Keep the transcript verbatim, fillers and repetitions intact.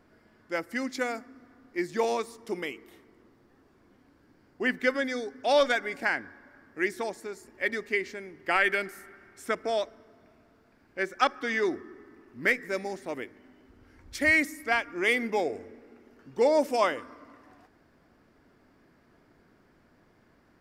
The future is yours to make. We've given you all that we can: resources, education, guidance, support. It's up to you. Make the most of it. Chase that rainbow. Go for it.